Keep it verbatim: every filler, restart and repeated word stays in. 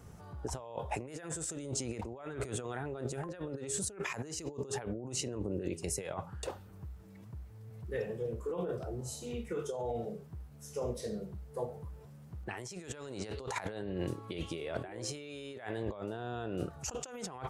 그래서 백내장 수술인지 이게 노안을 교정을 한 건지 환자분들이 수술 받으시고도 잘 모르시는 분들이 계세요. 네, 원장님 그러면 난시 교정 수정체는 어떤 건가요? 난시 교정은 이제 또 다른 얘기예요. 난시라는 거는 초점이 정확히